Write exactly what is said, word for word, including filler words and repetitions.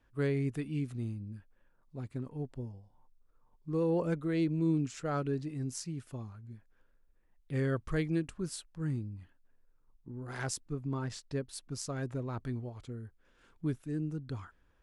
Grey the evening, like an opal, lo, a grey moon shrouded in sea fog, air pregnant with spring, rasp of my steps beside the lapping water, within the dark.